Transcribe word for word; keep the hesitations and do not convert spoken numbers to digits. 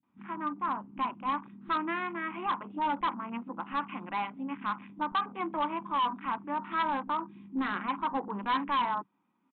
ค่ะน้องต่อไก่แก้วคราวหน้านะถ้าอยากไปเที่ยวแล้วกลับมายังสุขภาพแข็งแรงใช่ไหมคะเราต้องเตรียมตัวให้พร้อมค่ะเสื้อผ้าเราต้องหนาให้ความอบอุ่นร่างกายเรา